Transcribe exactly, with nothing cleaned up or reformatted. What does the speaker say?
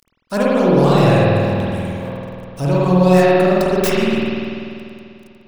I don't know why I had gone to New York. I don't know why I had gone to the T V.